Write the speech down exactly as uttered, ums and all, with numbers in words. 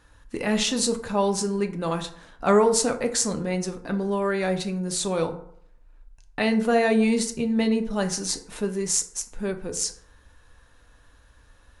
The ashes of coals and lignite are also excellent means of ameliorating the soil, and they are used in many places for this purpose.